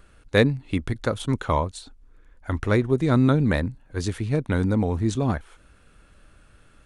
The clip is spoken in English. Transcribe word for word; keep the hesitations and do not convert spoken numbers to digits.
Then he picked up some cards and played with the unknown men as if he had known them all his life.